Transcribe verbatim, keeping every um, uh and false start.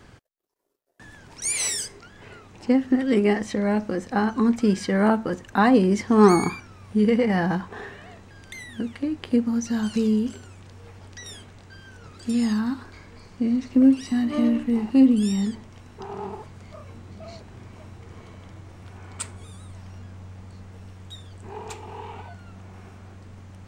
Definitely got Sirocco's, uh, Auntie Sirocco's eyes, huh? Yeah. Okay, Kibble-Zobby. Yeah. There's Kabuki-san headed for the food again.